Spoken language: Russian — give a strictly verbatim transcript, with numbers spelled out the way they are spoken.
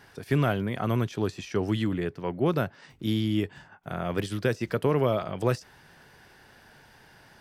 финальный. Оно началось еще в июле этого года, и в результате которого власть